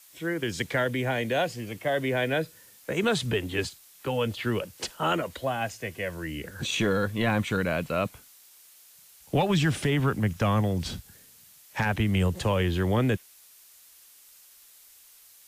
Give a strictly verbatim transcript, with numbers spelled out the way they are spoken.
through. There's a car behind us. There's a car behind us. They must have been just going through a ton of plastic every year. Sure. Yeah, I'm sure it adds up. What was your favorite McDonald's Happy Meal toy? Is there one that